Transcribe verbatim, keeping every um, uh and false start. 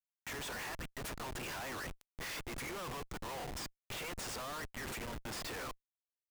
are having difficulty hiring. If you have open roles, chances are you're feeling this too.